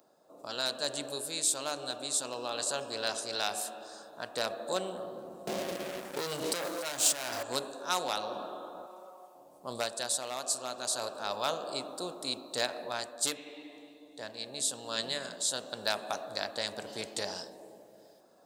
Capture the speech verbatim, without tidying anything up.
Fala tajibu fi salat Nabi sallallahu alaihi wasallam bila khilaf. Adapun untuk tasyahud awal, membaca salawat setelah tasyahud awal itu tidak wajib, dan ini semuanya sependapat, enggak ada yang berbeda.